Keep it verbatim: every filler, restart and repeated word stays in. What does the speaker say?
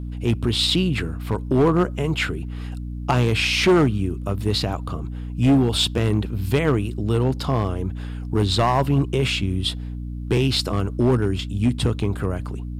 a procedure for order entry, I assure you of this outcome. You will spend very little time resolving issues based on orders you took incorrectly.